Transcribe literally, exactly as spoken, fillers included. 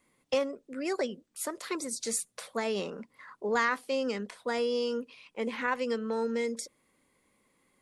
And really, sometimes it's just playing, laughing and playing and having a moment